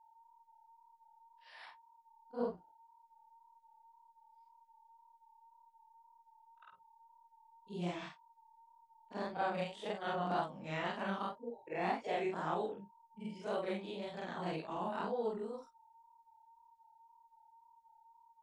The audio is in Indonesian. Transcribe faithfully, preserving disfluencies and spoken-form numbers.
Oh. Iya, tanpa mention nama banknya karena aku udah cari tahu digital banking yang kena layoff, aku dulu